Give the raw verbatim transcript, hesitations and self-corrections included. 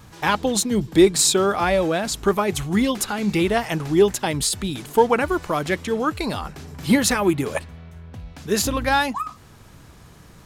Apple's new Big Sur iOS provides real-time data and real-time speed for whatever project you're working on. Here's how we do it. This little guy